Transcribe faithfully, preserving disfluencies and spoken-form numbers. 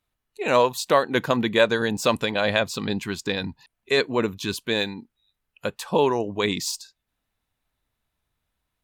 you know, starting to come together in something I have some interest in, it would have just been a total waste.